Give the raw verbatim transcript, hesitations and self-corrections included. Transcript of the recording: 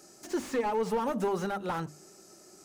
To say I was one of those in Atlanta